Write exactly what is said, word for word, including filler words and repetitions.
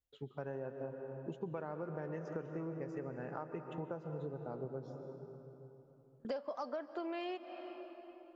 सूखा रह जाता है, उसको बराबर बैलेंस करते हुए कैसे बनाएं? आप एक छोटा सा मुझे बता दो बस। देखो, अगर तुम्हें